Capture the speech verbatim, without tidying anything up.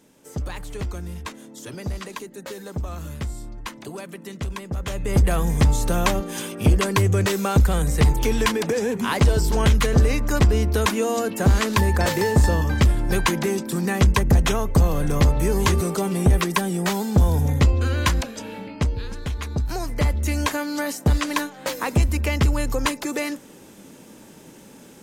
Backstroke on it, swimming in the kitchen till the bus. Do everything to me, but baby, don't stop. You don't even need my consent, killing me, baby. I just want a little bit of your time, make a day so. Make we date tonight, take a joke, call up you. You can call me every time you want more. Mm-hmm. Move that thing, come rest on me now. I get the kind of way go make you bend.